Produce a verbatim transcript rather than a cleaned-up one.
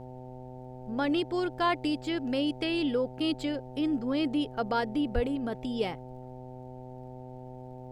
मणिपुर घाटी च मेईतेई लोकें च हिंदुएं दी अबादी बड़ी मती ऐ।